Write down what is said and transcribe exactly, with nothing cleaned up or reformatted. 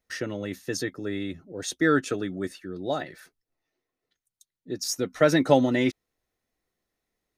emotionally, physically, or spiritually with your life. It's the present culmination